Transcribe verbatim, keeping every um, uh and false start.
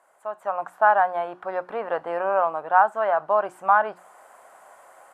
socijalnog staranja i poljoprivrede i ruralnog razvoja Boris Marić.